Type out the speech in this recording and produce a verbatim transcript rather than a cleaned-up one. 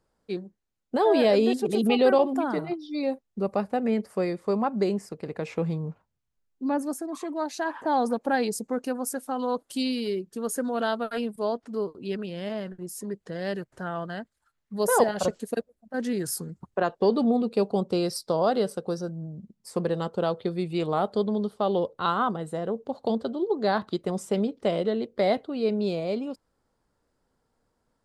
Não, e É, aí deixa eu te ele fa- melhorou muito a perguntar, energia do apartamento. Foi, foi uma benção aquele cachorrinho. mas você não chegou a achar a causa para isso, porque você falou que, que você morava em volta do I M M, cemitério e tal, né? Você Não, acha que foi por conta disso? para todo mundo que eu contei a história, essa coisa sobrenatural que eu vivi lá, todo mundo falou: ah, mas era por conta do lugar, porque tem um cemitério ali perto, o I M L,